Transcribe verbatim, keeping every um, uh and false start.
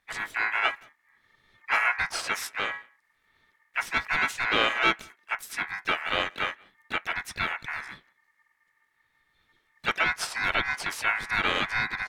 přežívat a být šťastná. A snad nemusí náhled, ať si víte hráka katolického kněze. Katoličtí rodiče jsou vždy rádi, když